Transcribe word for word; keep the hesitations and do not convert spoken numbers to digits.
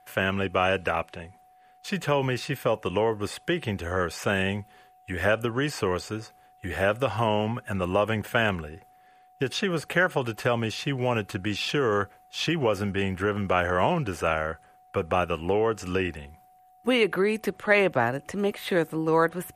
family by adopting. She told me she felt the Lord was speaking to her, saying, "You have the resources, you have the home and the loving family." Yet she was careful to tell me she wanted to be sure she wasn't being driven by her own desire, but by the Lord's leading. We agreed to pray about it to make sure the Lord was